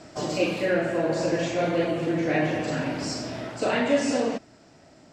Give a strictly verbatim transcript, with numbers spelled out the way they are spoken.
to take care of folks that are struggling through tragic times. So I'm just so